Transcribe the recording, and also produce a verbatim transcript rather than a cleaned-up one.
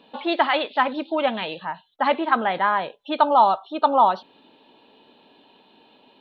พี่จะให้จะให้พี่พูดยังไงคะจะให้พี่ทำอะไรได้พี่ต้องรอพี่ต้องรอ